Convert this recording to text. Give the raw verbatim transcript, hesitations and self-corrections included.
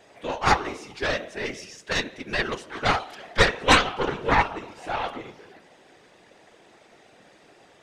alle esigenze esistenti nello spiraglio per quanto riguarda i disabili.